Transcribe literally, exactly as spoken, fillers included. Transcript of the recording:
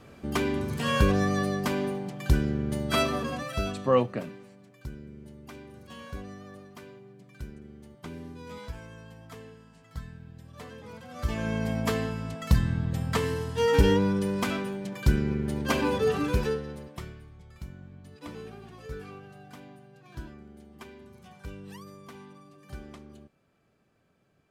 It's broken.